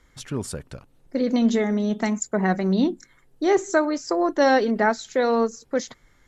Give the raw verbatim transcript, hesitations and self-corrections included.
industrial sector. Good evening, Jeremy. Thanks for having me. Yes, so we saw the industrials pushed